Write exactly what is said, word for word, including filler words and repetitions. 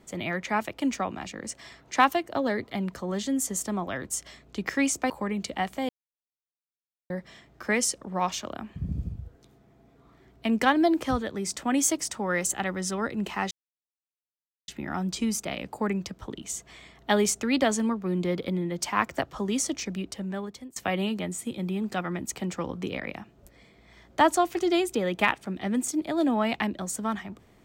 and air traffic control measures, traffic alert and collision system alerts decreased by, according to F A A Chris Rochelle. And gunmen killed at least twenty-six tourists at a resort in Kashmir on Tuesday, according to police. At least three dozen were wounded in an attack that police attribute to militants fighting against the Indian government's control of the area. That's all for today's Daily Cat from Evanston, Illinois. I'm Ilse von Heimberg.